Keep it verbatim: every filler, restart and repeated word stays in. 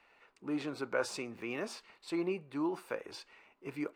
Lesions are best seen venous, so you need dual phase. If you